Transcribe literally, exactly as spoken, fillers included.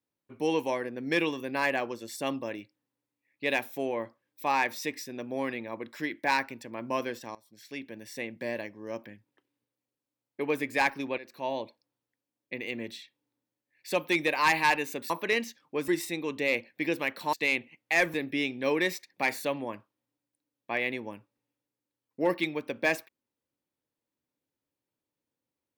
boulevard in the middle of the night I was a somebody. Yet at four, five, six in the morning I would creep back into my mother's house and sleep in the same bed I grew up in. It was exactly what it's called. An image. Something that I had as confidence was every single day because my constant ever than being noticed by someone. By anyone. Working with the best